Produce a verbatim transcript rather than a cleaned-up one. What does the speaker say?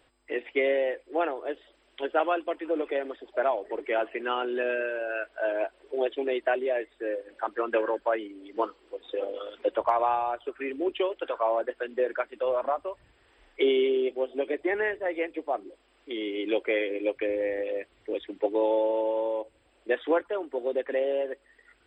Es que, bueno, es estaba el partido lo que hemos esperado, porque al final eh, eh, es una Italia, es eh, campeón de Europa y, bueno, pues eh, te tocaba sufrir mucho, te tocaba defender casi todo el rato y, pues, lo que tienes hay que enchufarlo. Y lo que, lo que pues, un poco de suerte, un poco de creer